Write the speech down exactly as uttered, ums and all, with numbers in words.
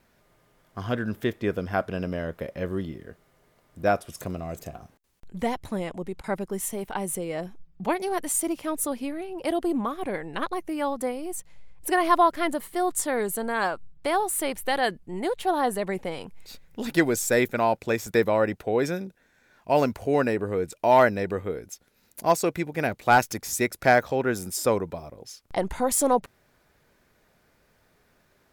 one hundred fifty of them happen in America every year. That's what's coming to our town. That plant will be perfectly safe, Isaiah. Weren't you at the city council hearing? It'll be modern, not like the old days. It's going to have all kinds of filters and uh, fail-safes that'll neutralize everything. Like it was safe in all places they've already poisoned? All in poor neighborhoods are neighborhoods. Also, people can have plastic six-pack holders and soda bottles. And personal...